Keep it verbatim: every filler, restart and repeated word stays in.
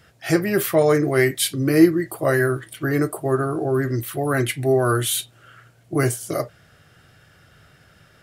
Heavier falling weights may require three and a quarter or even four inch bores with uh,